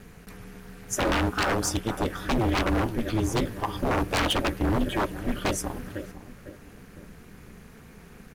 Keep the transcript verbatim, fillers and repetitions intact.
Sa langue a aussi été régulièrement utilisée en montage avec des montures plus récentes.